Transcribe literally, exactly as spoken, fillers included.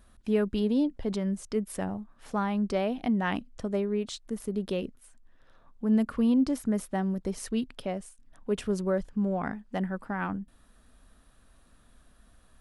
The obedient pigeons did so, flying day and night till they reached the city gates, when the queen dismissed them with a sweet kiss, which was worth more than her crown.